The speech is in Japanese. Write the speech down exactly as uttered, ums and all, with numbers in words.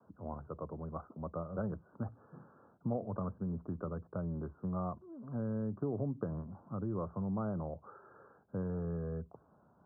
お話だったと思います。また来月ですねもお楽しみにしていただきたいんですが、えー、今日本編あるいはその前の、えー